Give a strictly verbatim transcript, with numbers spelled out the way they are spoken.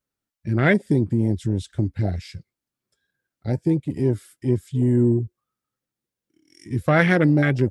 And I think the answer is compassion. I think if if you if I had a magic